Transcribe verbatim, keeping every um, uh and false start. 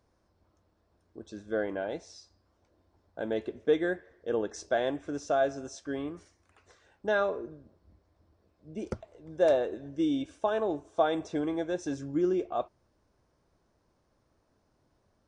which is very nice. I make it bigger, it'll expand for the size of the screen. Now, the the the final fine-tuning of this is really up